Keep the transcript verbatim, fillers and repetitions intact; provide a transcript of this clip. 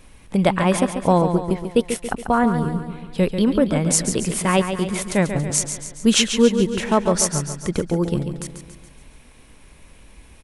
then the eyes of all would be fixed upon you. Your imprudence would excite a disturbance which would be troublesome to the audience.